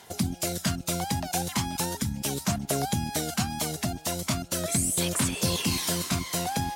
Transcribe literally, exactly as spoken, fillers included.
Sexy.